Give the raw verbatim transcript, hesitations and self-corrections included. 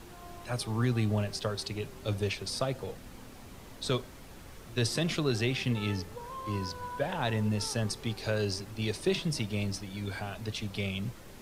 that's really when it starts to get a vicious cycle. So the centralization is is bad in this sense because the efficiency gains that you have that you gain